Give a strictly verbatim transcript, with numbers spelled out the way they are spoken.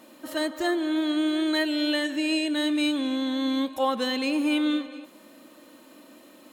فَتَنَّ الَّذِينَ مِن قَبْلِهِمْ